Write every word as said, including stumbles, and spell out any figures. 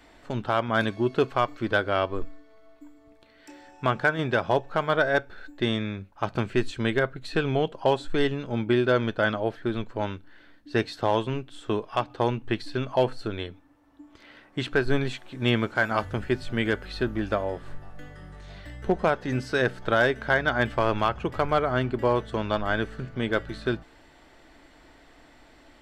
und haben eine gute Farbwiedergabe. Man kann in der Hauptkamera-App den achtundvierzig Megapixel Mode auswählen, um Bilder mit einer Auflösung von sechstausend zu achttausend Pixeln aufzunehmen. Ich persönlich nehme keine achtundvierzig Megapixel Bilder auf. Poco hat ins F drei keine einfache Makrokamera eingebaut, sondern eine fünf Megapixel